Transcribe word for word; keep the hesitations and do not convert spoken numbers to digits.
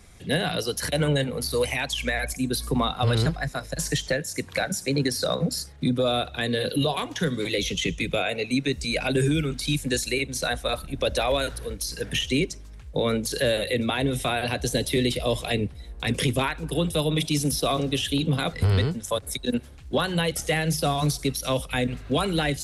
ne? Also Trennungen und so, Herzschmerz, Liebeskummer. Aber mhm. ich habe einfach festgestellt, es gibt ganz wenige Songs über eine Long-Term-Relationship, über eine Liebe, die alle Höhen und Tiefen des Lebens einfach überdauert und äh, besteht. Und äh, in meinem Fall hat es natürlich auch einen, einen privaten Grund, warum ich diesen Song geschrieben habe. Mhm. Inmitten von vielen One-Night-Stand-Songs gibt es auch ein One-Life